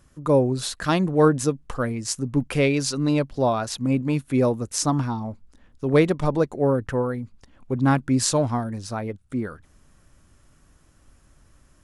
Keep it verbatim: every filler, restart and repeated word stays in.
goes, kind words of praise, the bouquets and the applause made me feel that somehow the way to public oratory would not be so hard as I had feared.